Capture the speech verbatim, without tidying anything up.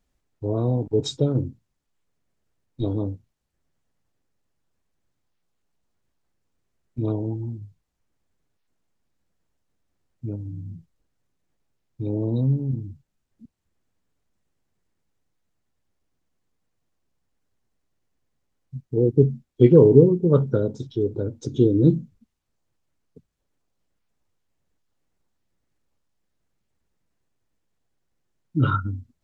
와, 멋지다. 어, 어, 음, 음, 어, 그 되게 어려울 것 같다, 듣기에다, 듣기에는. 아,